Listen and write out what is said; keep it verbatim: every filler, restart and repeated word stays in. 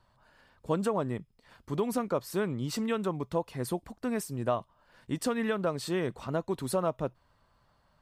권정환님, 부동산 값은 이십 년 전부터 계속 폭등했습니다. 이천일 년 당시 관악구 두산 아파트